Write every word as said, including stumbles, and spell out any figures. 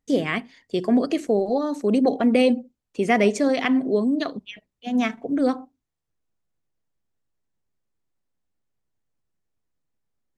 trẻ ấy, thì có mỗi cái phố phố đi bộ ban đêm, thì ra đấy chơi ăn uống nhậu nhẹt nghe nhạc cũng được.